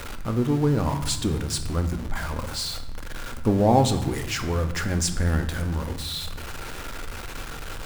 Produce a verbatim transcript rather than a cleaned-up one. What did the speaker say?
A little way off stood a splendid palace, the walls of which were of transparent emeralds.